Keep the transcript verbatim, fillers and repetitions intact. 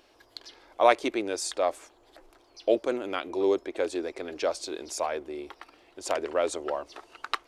I like keeping this stuff open and not glue it because they can adjust it inside the inside the reservoir.